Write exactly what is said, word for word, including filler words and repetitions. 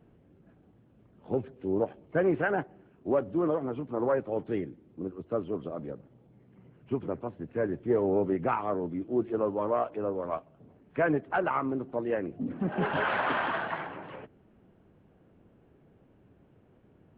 خفت ورحت تاني سنة ودونا رحنا شفنا الوايت اوتيل من الأستاذ جورج أبيض. شفنا الفصل الثالث فيها وهو بيجعر وبيقول إلى الوراء إلى الوراء. كانت ألعن من الطلياني.